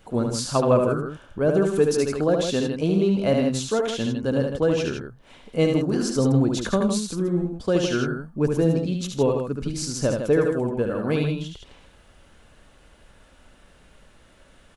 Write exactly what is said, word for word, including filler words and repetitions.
Sequence, however, rather fits a collection aiming at instruction than at pleasure, and the wisdom which comes through pleasure within each book the pieces have therefore been arranged